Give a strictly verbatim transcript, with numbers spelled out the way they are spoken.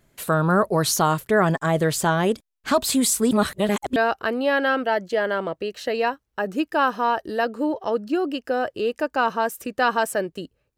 firmer or softer on either side, helps you sleep. अन्यानां राज्यानाम् अपेक्षया अधिकाः लघु औद्योगिक एककाः स्थिताः सन्ति।